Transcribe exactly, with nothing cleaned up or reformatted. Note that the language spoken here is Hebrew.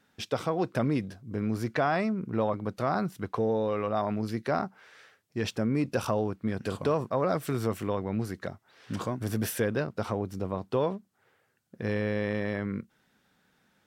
יש תחרות תמיד בין מוזיקאים, לא רק בטרנס, בכל עולם המוזיקה, יש תמיד תחרות מי יותר נכון. טוב, אולי אפילו זה אפילו לא רק במוזיקה. נכון. וזה בסדר, תחרות זה דבר טוב.